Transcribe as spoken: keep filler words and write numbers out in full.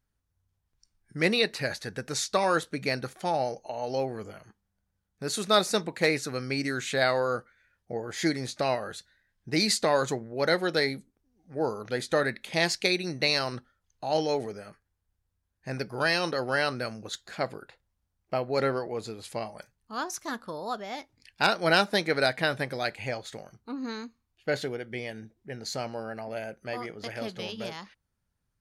Many attested that the stars began to fall all over them. This was not a simple case of a meteor shower or shooting stars. These stars, or whatever they were, they started cascading down all over them, and the ground around them was covered by whatever it was that was falling. Well, that's kind of cool, I bet. I, when I think of it, I kind of think of like a hailstorm. Mm-hmm. Especially with it being in the summer and all that. Maybe well, it was a hailstorm. Could be, but yeah.